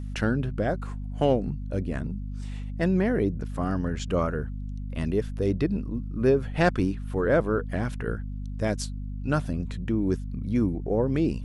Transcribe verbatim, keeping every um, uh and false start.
turned back home again and married the farmer's daughter. And if they didn't live happy forever after, that's nothing to do with you or me.